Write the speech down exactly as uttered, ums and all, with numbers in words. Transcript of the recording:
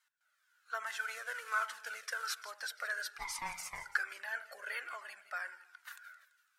La majoria d'animals utilitzen les potes per a desplaçar-se, caminant, corrent o grimpant.